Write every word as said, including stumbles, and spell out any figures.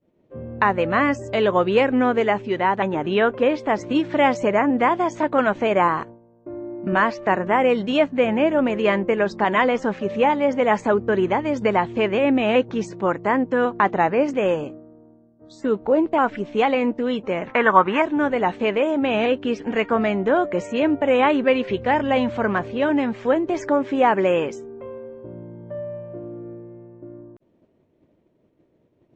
Además, el gobierno de la ciudad añadió que estas cifras serán dadas a conocer a más tardar el diez de enero mediante los canales oficiales de las autoridades de la C D M X. Por tanto, a través de su cuenta oficial en Twitter, el gobierno de la C D M X recomendó que siempre hay que verificar la información en fuentes confiables.